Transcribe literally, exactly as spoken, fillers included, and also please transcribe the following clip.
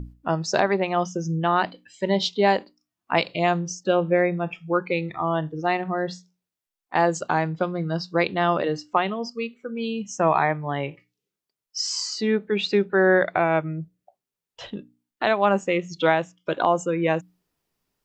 Um, so everything else is not finished yet. I am still very much working on Design a Horse. As I'm filming this right now, it is finals week for me, so I'm like super, super, um, I don't want to say stressed, but also, yes,